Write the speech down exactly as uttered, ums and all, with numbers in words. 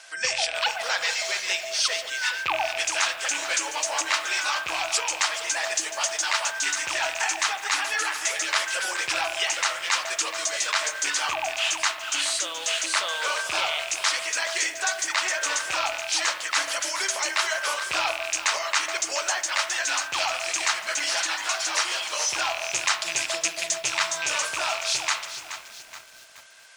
Relation of the planet when ladies shake it. It's not get to bend over for me, please not watch. Making like this, we party now, but get it down. Stop the camera. When you make your booty clap, yeah. You're burning up the club the way you kept it up. So, so, don't stop. Shake it like you're intoxicated, don't stop. Shake it, make your booty vibrate, don't stop. Work in the pole like a snail, don't stop. You give me maybe a knock, knock, knock, don't stop. Don't stop.